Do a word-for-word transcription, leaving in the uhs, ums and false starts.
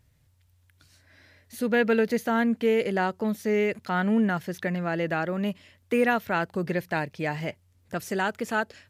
सूबे बलूचिस्तान के इलाकों से कानून नाफिज करने वाले इदारों ने तेरह अफराद को गिरफ्तार किया है। तफसीलात के साथ